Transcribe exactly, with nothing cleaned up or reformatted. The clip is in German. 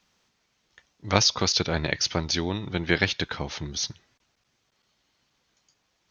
Was kostet eine Expansion, wenn wir Rechte kaufen müssen?